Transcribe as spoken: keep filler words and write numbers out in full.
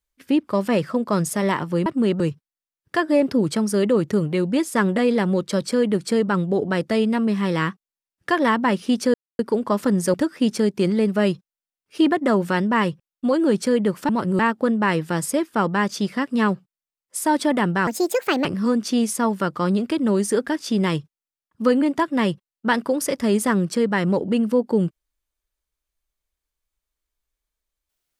vê i pê có vẻ không còn xa lạ với mắt mười bảy. Các game thủ trong giới đổi thưởng đều biết rằng đây là một trò chơi được chơi bằng bộ bài tây năm mươi hai lá. Các lá bài khi chơi cũng có phần giống thức khi chơi tiến lên vây. Khi bắt đầu ván bài, mỗi người chơi được phát mọi người ba quân bài và xếp vào ba chi khác nhau. Sao cho đảm bảo chi trước phải mạnh hơn chi sau và có những kết nối giữa các chi này. Với nguyên tắc này, bạn cũng sẽ thấy rằng chơi bài mậu binh vô cùng